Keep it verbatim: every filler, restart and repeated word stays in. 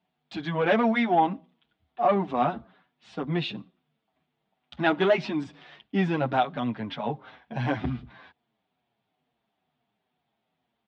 to do whatever we want over submission. Now, Galatians isn't about gun control. Um,